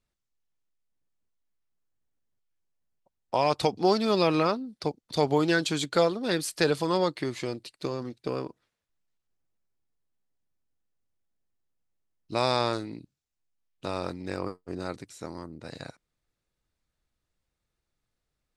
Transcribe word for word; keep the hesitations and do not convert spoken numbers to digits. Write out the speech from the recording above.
Aa, top mu oynuyorlar lan? Top, top oynayan çocuk kaldı mı? Hepsi telefona bakıyor şu an. TikTok'a, TikTok'a. Lan, lan ne oynardık zamanında ya.